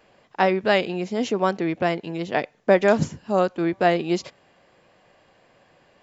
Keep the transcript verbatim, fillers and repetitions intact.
I reply in English then she want to reply in English right pressures her to reply in English